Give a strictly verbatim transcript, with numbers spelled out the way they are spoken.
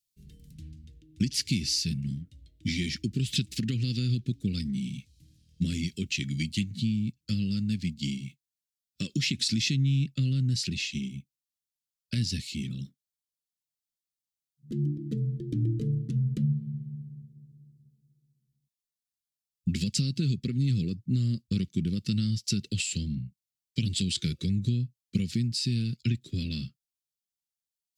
Lidský synu, žiješ uprostřed tvrdohlavého pokolení. Mají oči k vidění, ale nevidí. A uši k slyšení, ale neslyší. Ezechiel. dvacátého prvního ledna roku devatenáct set osm. Francouzské Kongo, provincie Likuala.